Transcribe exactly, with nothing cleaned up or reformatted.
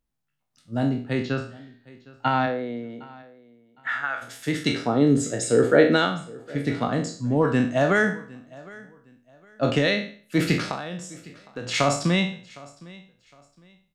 Landing pages. I have fifty clients I serve right now. fifty clients, more than ever. Okay, fifty clients that trust me.